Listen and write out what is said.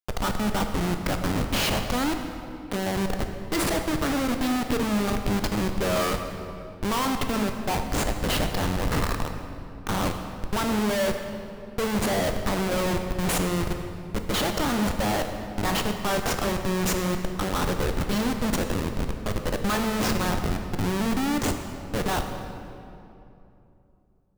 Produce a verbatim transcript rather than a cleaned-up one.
talking about the government shutdown, and this segment we're going to be getting more into the long-term effects that the shutdown will have. Uh, one of the things that I know with the shutdown is that national parks are losing a lot of their things, and so they're losing a little bit of money surrounding communities. They're not